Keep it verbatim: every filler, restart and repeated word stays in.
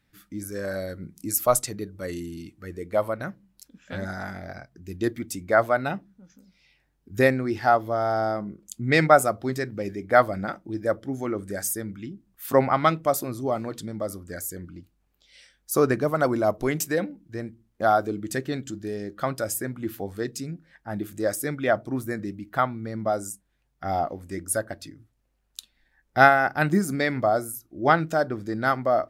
is uh, is first headed by by the governor, okay. uh, the deputy governor. Mm-hmm. Then we have um, members appointed by the governor with the approval of the assembly from among persons who are not members of the assembly. So the governor will appoint them, then uh, they'll be taken to the county assembly for vetting, and if the assembly approves, then they become members uh, of the executive. Uh, and these members, one third of the number